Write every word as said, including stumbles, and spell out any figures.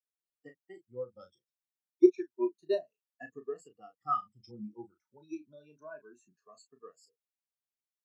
that fit your budget. Get your quote today at Progressive dot com to join the over twenty-eight million drivers who trust Progressive.